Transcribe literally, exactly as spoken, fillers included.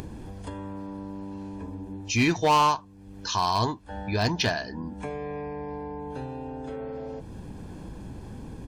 菊花，唐·元稹。